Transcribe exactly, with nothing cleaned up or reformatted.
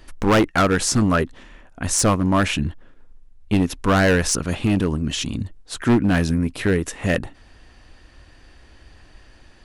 bright outer sunlight, I saw the Martian, in its briarus of a handling machine, scrutinizing the curate's head.